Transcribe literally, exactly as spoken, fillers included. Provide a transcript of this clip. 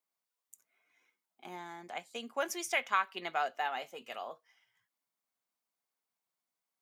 And I think once we start talking about them, I think it'll